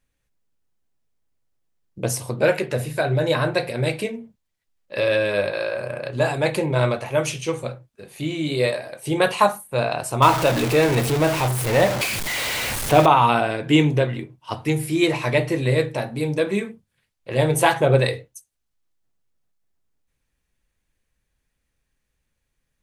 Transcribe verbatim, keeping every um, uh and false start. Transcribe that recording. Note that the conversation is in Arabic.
بس خد بالك انت في في المانيا عندك اماكن، آه لا اماكن ما, ما تحلمش تشوفها. في في متحف، آه، سمعت قبل كده ان في متحف هناك تبع بي ام دبليو، حاطين فيه الحاجات اللي هي بتاعت بي ام دبليو اللي هي من ساعه ما بدات.